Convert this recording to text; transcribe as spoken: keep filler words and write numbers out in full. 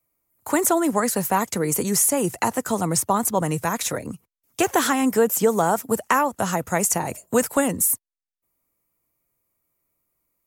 Quince only works with factories that use safe, ethical, and responsible manufacturing. Get the high-end goods you'll love without the high price tag with Quince.